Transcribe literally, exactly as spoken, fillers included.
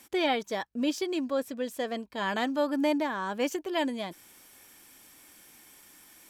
അടുത്തയാഴ്ച mission impossible seven കാണാൻ പോകുന്നേൻറെ ആവേശത്തിലാണ് ഞാൻ.